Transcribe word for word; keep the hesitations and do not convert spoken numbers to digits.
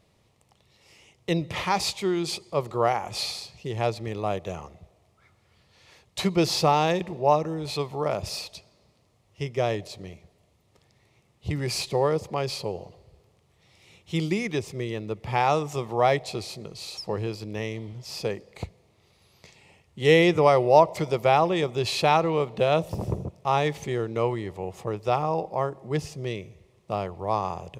In pastures of grass he has me lie down. To beside waters of rest he guides me. He restoreth my soul. He leadeth me in the paths of righteousness for his name's sake. Yea, though I walk through the valley of the shadow of death, I fear no evil, for thou art with me, thy rod